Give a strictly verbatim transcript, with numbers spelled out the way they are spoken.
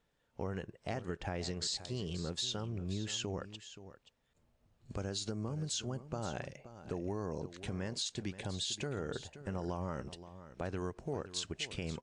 or an advertising scheme of some new sort. But as the moments went by, the world commenced to become stirred and alarmed by the reports which came